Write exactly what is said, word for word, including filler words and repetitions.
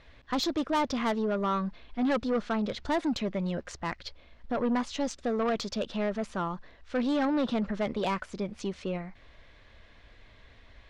I shall be glad to have you along, and hope you will find it pleasanter than you expect. But we must trust the Lord to take care of us all, for He only can prevent the accidents you fear."